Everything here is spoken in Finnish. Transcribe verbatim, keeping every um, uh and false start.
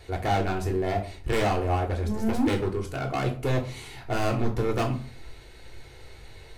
käydään silleen reaaliaikaisesti sitä spekutusta ja kaikkea. Äh, mutta tota,